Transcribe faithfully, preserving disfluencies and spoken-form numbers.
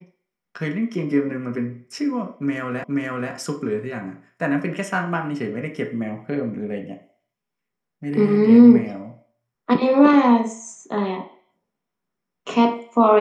เคยเล่นเกมเกมหนึ่งมันเป็นชื่อว่าแมวและแมวและซุปหรืออะไรอย่างอะแต่นั้นเป็นแค่สร้างบ้านเฉยๆไม่ได้เก็บแมวเพิ่มหรืออะไรเงี้ยไม่ได้อืเลี้ยงแมมวอันนี้ว่าอะไรอะ Cat